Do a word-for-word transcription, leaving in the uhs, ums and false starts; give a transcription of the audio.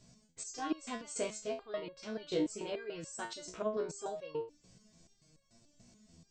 Studies have assessed equine intelligence in areas such as problem solving.